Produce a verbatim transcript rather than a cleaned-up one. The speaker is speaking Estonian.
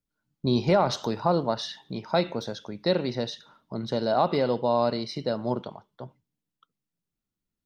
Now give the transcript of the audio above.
Nii heas kui halvas, nii haiguses kui tervises on selle abielupaari side murdumatu.